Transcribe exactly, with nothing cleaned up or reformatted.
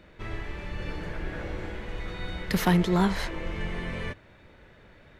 To find love.